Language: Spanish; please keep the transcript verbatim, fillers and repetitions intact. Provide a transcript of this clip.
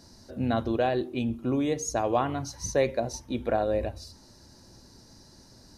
Su hábitat natural incluye sabanas secas y praderas.